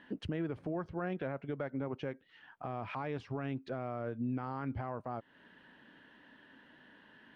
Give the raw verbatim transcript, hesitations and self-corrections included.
maybe the fourth ranked. I have to go back and double check. Uh, highest ranked uh, non-Power Five.